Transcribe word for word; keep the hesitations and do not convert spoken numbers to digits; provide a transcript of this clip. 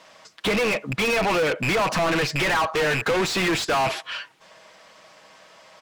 getting, being able to be autonomous, get out there, go see your stuff,